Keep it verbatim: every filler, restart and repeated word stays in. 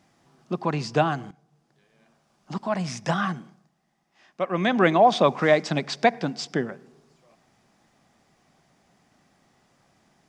Look what he's done. Look what he's done. But remembering also creates an expectant spirit.